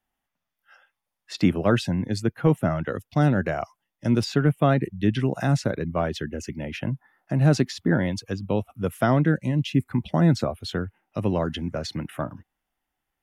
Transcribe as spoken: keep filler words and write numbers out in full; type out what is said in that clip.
Steve Larson is the co-founder of PlannerDAO and the Certified Digital Asset Advisor designation, and has experience as both the founder and chief compliance officer of a large investment firm.